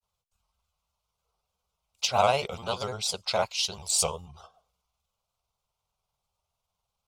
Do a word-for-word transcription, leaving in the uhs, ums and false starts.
Try another subtraction sum.